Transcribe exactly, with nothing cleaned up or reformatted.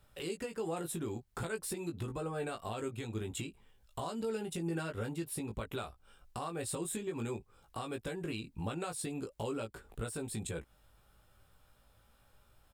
ఏకైక వారసుడు ఖరక్ సింగ్ దుర్బలమైన ఆరోగ్యం గురించి ఆందోళన చెందిన రంజిత్ సింగ్ పట్ల ఆమె సౌశీల్యమును ఆమె తండ్రి మన్నా సింగ్ ఔలఖ్ ప్రశంసించారు.